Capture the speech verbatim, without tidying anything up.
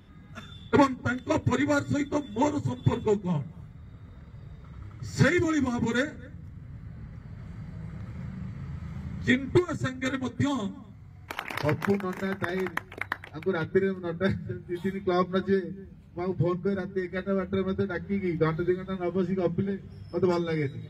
एवं तांको परिवार सहित मोर संपर्क कौन से भाव में चिंटू संगे पप्पू नटा टाइम आपको रात नटा तीन क्लब नचे फोन कर रात एगारटा बारटा मत डाक घंटे दु घंटा न बस गपिले मत भल लगे।